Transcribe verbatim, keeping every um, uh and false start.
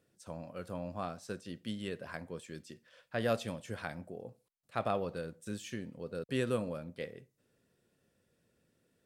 从儿童文化设计毕业的韩国学姐，她邀请我去韩国，她把我的资讯我的毕业论文给